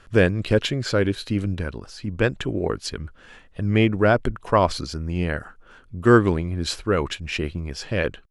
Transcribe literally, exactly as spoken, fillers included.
Then, catching sight of Stephen Dedalus, he bent towards him and made rapid crosses in the air, gurgling in his throat and shaking his head.